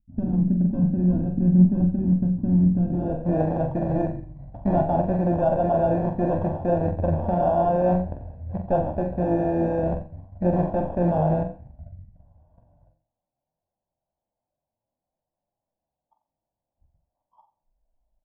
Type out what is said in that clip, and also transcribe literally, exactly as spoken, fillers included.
Solamente per quanto riguarda per esempio la progettazione della Terra, quindi una parte che riguarda magari proprio la gestione del personale piuttosto che le risorse umane.